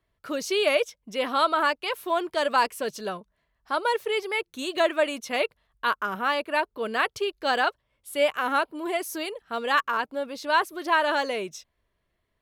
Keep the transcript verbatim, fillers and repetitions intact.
खुशी अछि जे हम अहाँकेँ फोन करबाक सोचलहुँ। हमर फ्रिजमे की गड़बड़ी छैक आ अहाँ एकरा कोना ठीक करब से अहाँक मुँहे सूनि हमरा आत्मविश्वास बुझा रहल अछि।